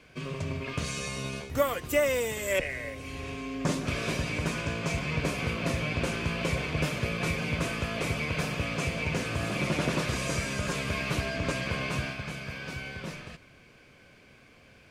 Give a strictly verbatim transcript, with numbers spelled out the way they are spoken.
Gauthier!